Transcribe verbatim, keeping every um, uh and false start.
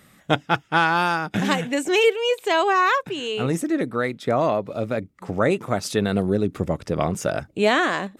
This made me so happy. At least I did a great job of a great question and a really provocative answer. Yeah.